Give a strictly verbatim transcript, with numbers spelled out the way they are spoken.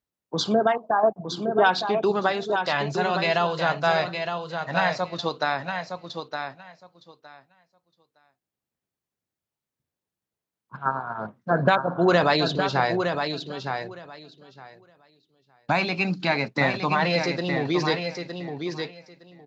उसमें भाई शायद उसमें भाई आशिकी टू में भाई उसको कैंसर वगैरह हो जाता है वगैरह हो जाता है ना, ऐसा कुछ होता है ना ऐसा कुछ होता है ना ऐसा कुछ होता है ना ऐसा कुछ होता है। हाँ, श्रद्धा कपूर है भाई उसमें शायद पूरा भाई उसमें शायद पूरा भाई उसमें शायद भाई लेकिन क्या कहते हैं, तुम्हारी ऐसी इतनी मूवीज देखी ऐसी इतनी मूवीज देखी